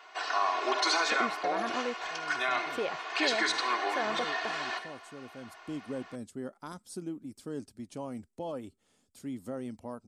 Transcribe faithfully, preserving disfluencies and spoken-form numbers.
Ystävähän oli siellä. Se on totta. Cultural F M's Big Red Bench. We are absolutely thrilled to be joined by three very important